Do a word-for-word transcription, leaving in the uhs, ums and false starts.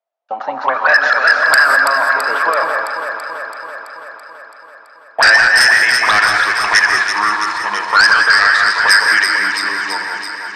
Something for that remarkable as well. When I had any products with continuous roots on the front of the axis, like